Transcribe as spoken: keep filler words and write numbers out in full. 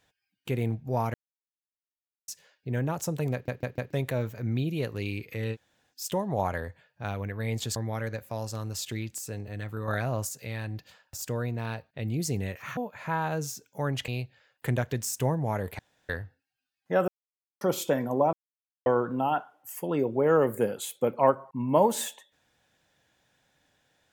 getting water. You know, not something that, that, that think of immediately is stormwater. Uh, when it rains, just stormwater that falls on the streets and, and everywhere else, and storing that and using it. How has Orange County conducted stormwater capture? Yeah, that's interesting. A lot of people are not fully aware of this, but our most